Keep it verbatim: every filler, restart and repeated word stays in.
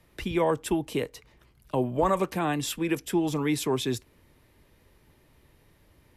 P R Toolkit, a one-of-a-kind suite of tools and resources